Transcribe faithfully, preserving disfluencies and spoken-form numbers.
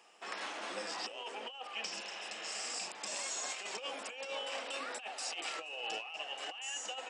Let's go from Lufkin to Bloomfield, New Mexico, out of the land of